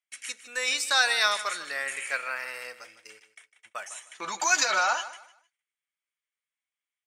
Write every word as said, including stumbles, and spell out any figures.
कितने ही सारे यहाँ पर लैंड कर रहे हैं बंदे, बट रुको जरा,